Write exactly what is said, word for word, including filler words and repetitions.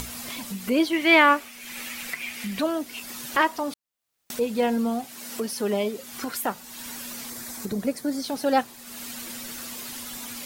des U V A. Donc, attention également au soleil pour ça. Donc, l'exposition solaire